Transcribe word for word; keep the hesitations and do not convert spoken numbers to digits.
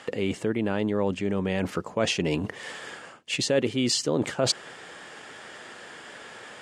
a thirty-nine-year-old Juneau man for questioning. She said he's still in custody.